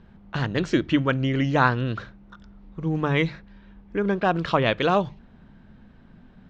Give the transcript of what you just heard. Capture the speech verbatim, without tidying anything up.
อ่านหนังสือพิมพ์วันนี้หรือยังรู้ไหมเรื่องดังกลายเป็นข่าวใหญ่ไปแล้ว